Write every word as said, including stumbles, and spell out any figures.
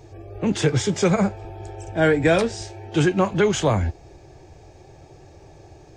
Don't it? Listen to that. There it goes. Does it not do slide?